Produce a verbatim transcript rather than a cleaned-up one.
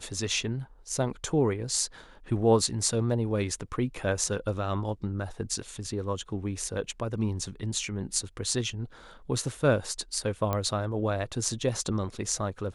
physician, Sanctorius, who was in so many ways the precursor of our modern methods of physiological research by the means of instruments of precision, was the first, so far as I am aware, to suggest a monthly cycle of